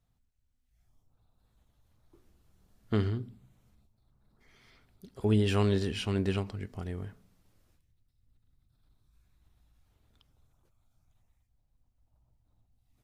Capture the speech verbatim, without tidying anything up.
Mhm. Oui, j'en ai, j'en ai déjà entendu parler, ouais.